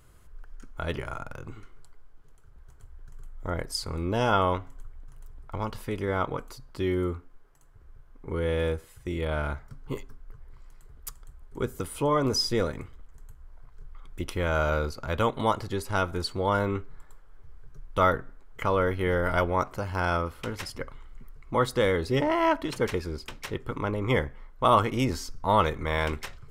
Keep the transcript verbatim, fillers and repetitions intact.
My God. Alright, so now I want to figure out what to do with the uh, with the floor and the ceiling, because I don't want to just have this one dark color here. I want to have, where does this go? More stairs. Yeah, I have two staircases. They put my name here. Wow, he's on it, man.